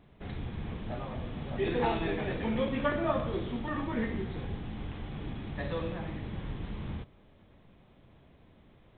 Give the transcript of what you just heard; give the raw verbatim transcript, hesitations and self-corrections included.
सुंदर दिखाता super duper hit picture त्याच्यावर